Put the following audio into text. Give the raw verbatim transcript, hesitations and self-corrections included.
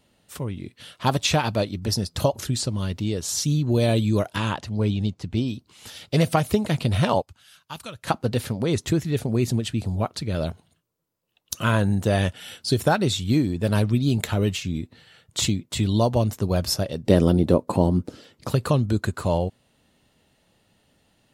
for you. Have a chat about your business, talk through some ideas, see where you are at and where you need to be. And if I think I can help, I've got a couple of different ways, two or three different ways in which we can work together. And uh, so if that is you, then I really encourage you to to log onto the website at den lundy dot com, click on book a call.